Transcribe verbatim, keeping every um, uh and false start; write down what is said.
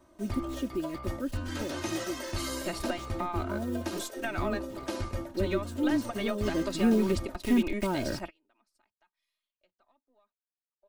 We get shipping at the first port. Tästä vai? Uh, just näin olet. Se jos länsimainen johtajat tosiaan julistivat hyvin yhteisessä rintamassa, että, että apua